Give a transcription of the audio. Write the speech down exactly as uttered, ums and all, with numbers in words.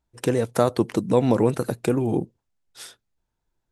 الكلية بتاعته بتتدمر وانت تأكله.